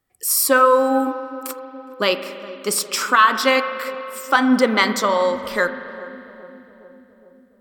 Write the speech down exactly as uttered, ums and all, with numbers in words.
so, like, this tragic, fundamental character.